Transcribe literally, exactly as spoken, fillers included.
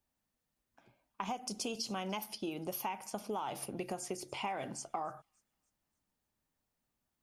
I had to teach my nephew the facts of life because his parents are